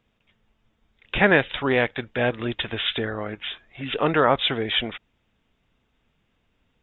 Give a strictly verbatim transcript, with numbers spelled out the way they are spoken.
Kenneth reacted badly to the steroids. He's under observation.